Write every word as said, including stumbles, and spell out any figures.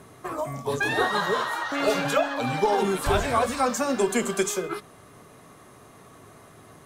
어, 진짜? 아, 이거 아직 아직 안 찾는데 어떻게 그때 치?